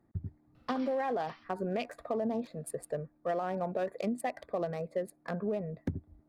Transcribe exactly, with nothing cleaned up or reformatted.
Amborella has a mixed pollination system, relying on both insect pollinators and wind.